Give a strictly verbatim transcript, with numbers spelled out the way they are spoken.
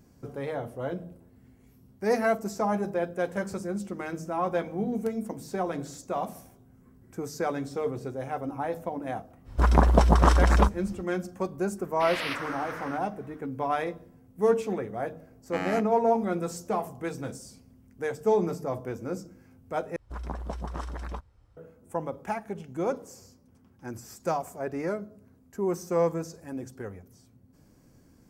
that they have, right? They have decided that, that Texas Instruments, now they're moving from selling stuff to selling services. They have an iPhone app. Texas Instruments put this device into an iPhone app that you can buy virtually, right? So they're no longer in the stuff business. They're still in the stuff business, but it, from a packaged goods and stuff idea to a service and experience.